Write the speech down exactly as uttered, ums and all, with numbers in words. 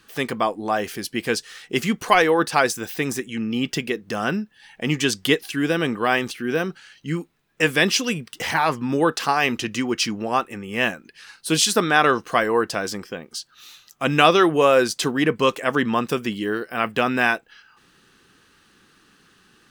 think about life is because if you prioritize the things that you need to get done and you just get through them and grind through them, you eventually have more time to do what you want in the end. So it's just a matter of prioritizing things. Another was to read a book every month of the year. And I've done that